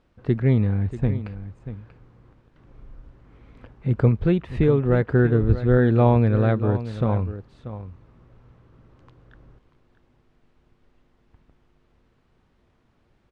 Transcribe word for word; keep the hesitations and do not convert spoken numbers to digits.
Tigrina, I think. A complete field record of his very long and elaborate song.